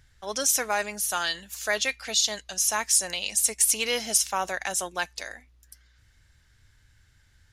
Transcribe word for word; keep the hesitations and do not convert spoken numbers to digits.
The eldest surviving son, Frederick Christian of Saxony, succeeded his father as Elector.